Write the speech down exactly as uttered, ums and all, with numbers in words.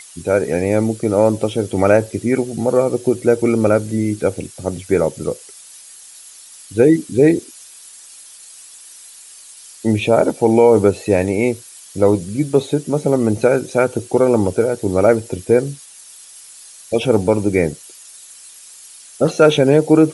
انت عارف يعني هي ممكن اه انتشرت وملاعب كتير، ومرة واحدة كل- تلاقي كل الملاعب دي اتقفلت، محدش بيلعب دلوقتي. زي زي مش عارف والله، بس يعني ايه، لو جيت بصيت مثلا من ساعة ساعة الكرة لما طلعت والملاعب الترتان انتشرت برضه جامد، بس عشان هي كرة